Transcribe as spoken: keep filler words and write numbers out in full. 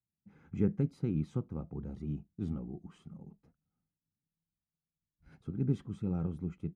že teď se jí sotva podaří znovu usnout. Co kdyby zkusila rozluštit